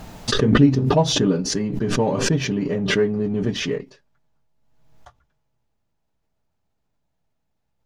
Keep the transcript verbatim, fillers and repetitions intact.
Complete a postulancy before officially entering the novitiate.